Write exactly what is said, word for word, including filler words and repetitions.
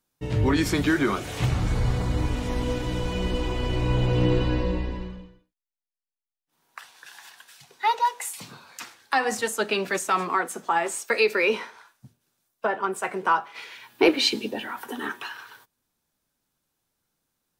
What do you think you're doing? Hi, Dex. I was just looking for some art supplies for Avery. But on second thought, maybe she'd be better off with a nap.